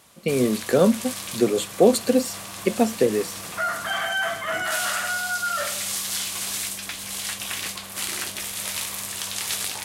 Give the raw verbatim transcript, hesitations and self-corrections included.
En el campo de los postres y pasteles.